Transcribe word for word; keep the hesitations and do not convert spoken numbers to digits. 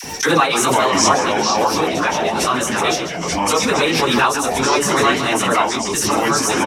driven by a self-development market of our food, especially in the autonomous navigation. So if you've been waiting for the thousands of humanoids to land and this is the first